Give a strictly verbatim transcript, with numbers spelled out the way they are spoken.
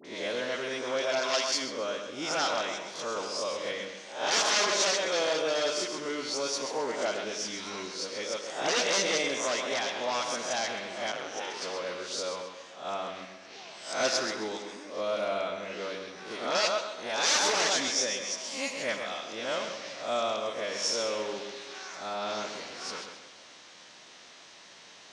together and everything the way that I'd like to, but he's not like Turtles, so okay. That's why I would check the, the super moves list before we got into use moves, okay? So I think endgame is like, yeah, blocks and attacking and counter attacks or whatever, so um, that's pretty cool. But uh, I'm going to go ahead and pick him up. Yeah, that's one of these things. Pick him up, you know? Uh, okay, so, uh, so